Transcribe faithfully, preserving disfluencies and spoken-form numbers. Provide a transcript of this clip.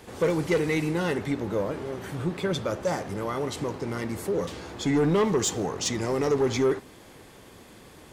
But it would get an eighty-nine, and people go, who cares about that? You know, I want to smoke the ninety-four. So you're numbers whores, you know? In other words, you're